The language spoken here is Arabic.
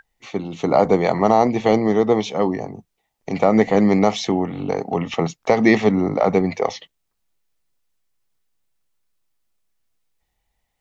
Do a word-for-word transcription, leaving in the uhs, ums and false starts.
في ال- في الادب يعني. ما انا عندي في علم الرياضه مش قوي يعني. انت عندك علم النفس وال... والفلسفه، بتاخدي ايه في الادب انت اصلا؟